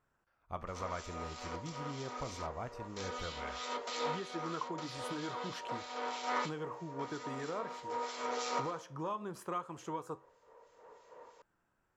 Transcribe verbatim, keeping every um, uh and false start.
Образовательное телевидение, познавательное ТВ. Если вы находитесь на верхушке, наверху вот этой иерархии, ваш главным страхом, что вас от...